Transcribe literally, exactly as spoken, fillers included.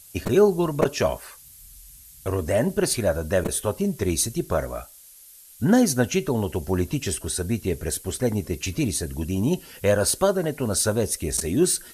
Михаил Горбачов, роден през хиляда деветстотин тридесет и първа. Най-значителното политическо събитие през последните четиридесет години е разпадането на Съветския съюз